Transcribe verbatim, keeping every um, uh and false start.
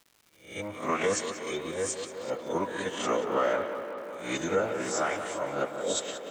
In protest against the Kurukshetra war, Vidura resigned from the post.